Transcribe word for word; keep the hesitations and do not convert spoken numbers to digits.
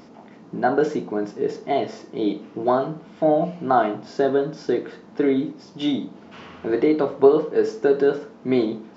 Number sequence is S eight one four nine seven six three G and the date of birth is thirtieth May